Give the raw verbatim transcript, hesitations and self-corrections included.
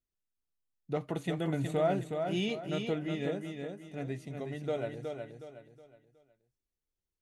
dos por ciento mensual y no te olvides, treinta y cinco mil dólares.